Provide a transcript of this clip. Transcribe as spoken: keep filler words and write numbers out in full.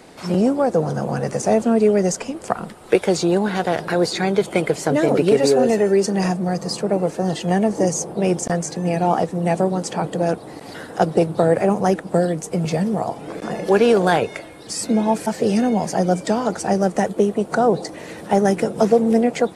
You were the one that wanted this. I have no idea where this came from. Because you had a... I was trying to think of something no, to give you... No, you just wanted a reason to have Martha Stewart over for lunch. None of this made sense to me at all. I've never once talked about a big bird. I don't like birds in general. What do you like? Small, fluffy animals. I love dogs. I love that baby goat. I like a, a little miniature